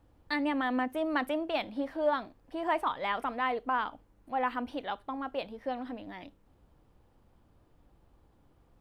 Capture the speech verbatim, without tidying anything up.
อันเนี้ยมามาจิ้มมาจิ้มเปลี่ยนที่เครื่องพี่เคยสอนแล้วจำได้หรือเปล่าเวลาทำผิดแล้วต้องมาเปลี่ยนที่เครื่องต้องทำยังไง